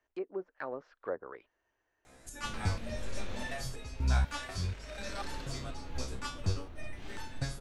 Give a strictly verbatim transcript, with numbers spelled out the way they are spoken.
It was Alice Gregory.